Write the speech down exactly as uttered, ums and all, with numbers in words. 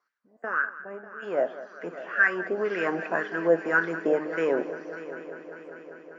Na, mae'n wir. Bydd rhaid i William rhoi'r newyddion iddi yn fyw.